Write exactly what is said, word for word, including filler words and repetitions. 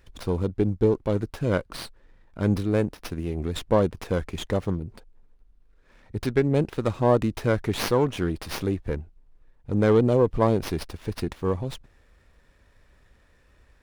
capital had been built by the Turks and lent to the English by the Turkish government. It had been meant for the hardy Turkish soldiery to sleep in, and there were no appliances to fit it for a hospital.